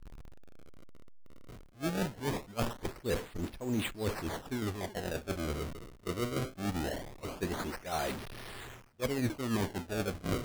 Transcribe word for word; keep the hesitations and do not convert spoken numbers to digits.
Really just dropped the clip from Tony Schwartz's A Citizen's Guide. Getting information data